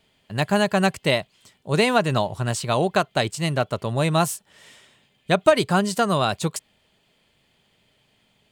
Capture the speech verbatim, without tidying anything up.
なかなかなくて、お電話でのお話が多かったいちねんだったと思います。やっぱり感じたのは直